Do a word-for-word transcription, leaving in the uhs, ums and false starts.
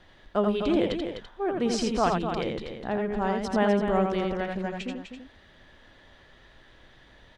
Oh, he did. Or at least he thought he did, I replied, smiling broadly at the recollection.